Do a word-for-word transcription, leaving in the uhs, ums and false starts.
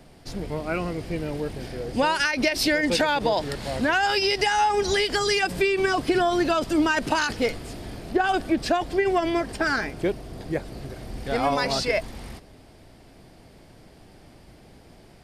Well, I don't have a female working today. So well, I guess you're in like trouble. No, you don't. Legally, a female can only go through my pockets. Yo, if you choke me one more time. Good? Yeah. Okay. Give yeah, me I'll my shit. It.